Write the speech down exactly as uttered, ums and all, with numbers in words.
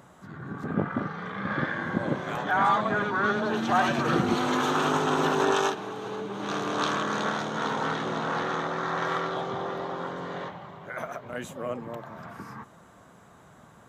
Now you're through the driver. Nice run, Malcolm.